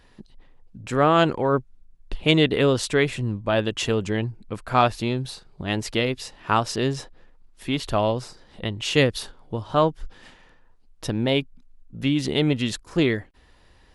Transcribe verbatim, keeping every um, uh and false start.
drawn or painted illustration by the children of costumes, landscapes, houses, feast halls, and ships will help to make these images clear.